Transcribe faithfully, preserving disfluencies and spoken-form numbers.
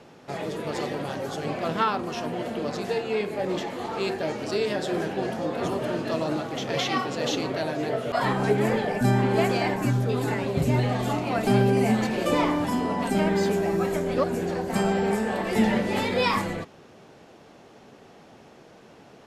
Azok az adományozainkkal. Hármas a motto az idei évben is, ételt az éhezőnek, otthont az otthontalannak, és esélyt az esélytelennek.